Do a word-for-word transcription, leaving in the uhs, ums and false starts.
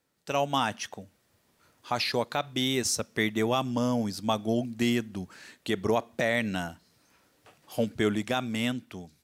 Traumático. Rachou a cabeça, perdeu a mão, esmagou o dedo, quebrou a perna, rompeu o ligamento.